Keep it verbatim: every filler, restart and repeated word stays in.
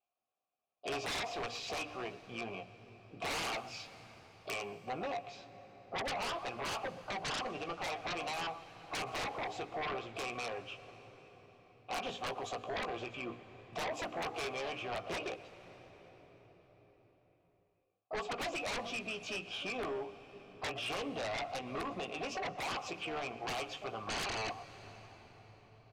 It is also a sacred union. God's in the mix. But what happened? Barack Obama and the Democratic Party now are vocal supporters of gay marriage. Not just vocal supporters. If you don't support gay marriage, you're a bigot. Well, it's because the L G B T Q agenda and movement, it isn't about securing rights for the mob.